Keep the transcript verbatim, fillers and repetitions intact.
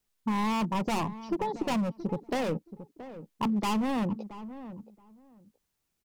아, 맞아. 출근 시간이었지, 그때. 아, 나는